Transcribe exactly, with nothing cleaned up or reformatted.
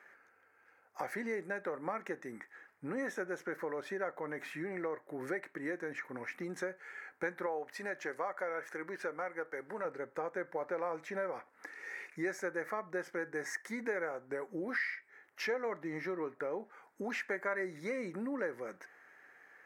Affiliate Network Marketing nu este despre folosirea conexiunilor cu vechi prieteni și cunoștințe pentru a obține ceva care ar trebui să meargă pe bună dreptate, poate la altcineva. Este de fapt despre deschiderea de uși celor din jurul tău, uși pe care ei nu le văd.